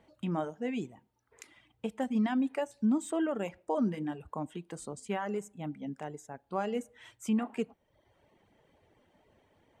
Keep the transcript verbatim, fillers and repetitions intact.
y modos de vida. Estas dinámicas no solo responden a los conflictos sociales y ambientales actuales, sino que